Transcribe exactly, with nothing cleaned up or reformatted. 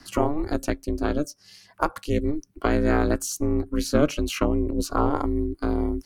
Strong äh, Tag Team Titles abgeben bei der letzten Resurgence Show in den U S A am äh,